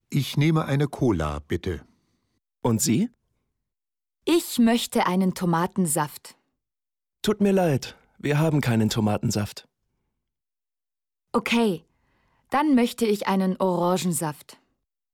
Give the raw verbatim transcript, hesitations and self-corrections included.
Ich nehme eine Cola, bitte. Und Sie? Ich möchte einen Tomatensaft. Tut mir leid, wir haben keinen Tomatensaft. Okay, dann möchte ich einen Orangensaft.